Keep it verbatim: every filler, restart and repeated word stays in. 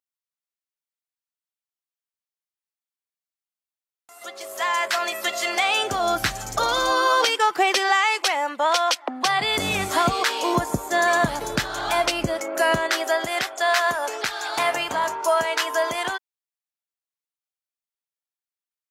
Switching sides, only switching angles. Ooh, we go crazy like Rambo. What it is, ho, what's up? Every good girl needs a little thug. Every black boy needs a little